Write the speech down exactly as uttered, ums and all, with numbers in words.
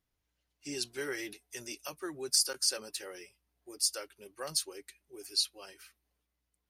He is buried in the Upper Woodstock Cemetery, Woodstock, New Brunswick, with his wife.